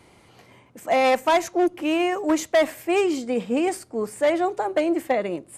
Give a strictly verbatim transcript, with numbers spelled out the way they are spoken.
é, faz com que os perfis de risco sejam também diferentes.